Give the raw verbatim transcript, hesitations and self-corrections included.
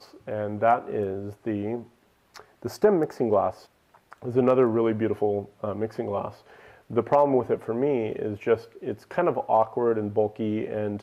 and that is the, the STEM mixing glass is another really beautiful uh, mixing glass. The problem with it for me is just it's kind of awkward and bulky, and